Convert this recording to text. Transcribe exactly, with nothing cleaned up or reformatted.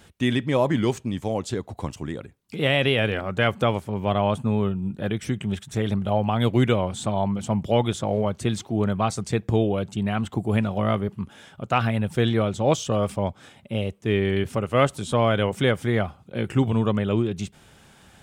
det er lidt mere op i luften i forhold til at kunne kontrollere det. Ja, det er det, og der, der var der også nu, er det ikke cykling, vi skal tale, men der var mange ryttere, som, som brokkede sig over, at tilskuerne var så tæt på, at de nærmest kunne gå hen og røre ved dem. Og der har N F L jo altså også sørget for, at øh, for det første, så er der jo flere og flere øh, klubber nu, der melder ud, at de